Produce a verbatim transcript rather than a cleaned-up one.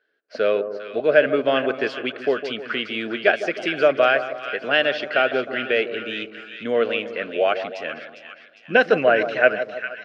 So we'll go ahead and move on with this Week fourteen preview. We've got six teams on bye: Atlanta, Chicago, Green Bay, Indy, New Orleans, and Washington. Nothing like having